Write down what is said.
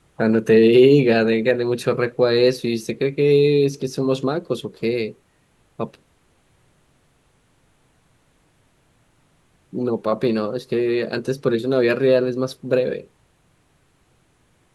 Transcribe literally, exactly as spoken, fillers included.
Cuando te diga, déjale mucho recu a eso. ¿Y usted cree que es que somos macos o qué? Pap- No, papi, no. Es que antes por eso una vida real es más breve.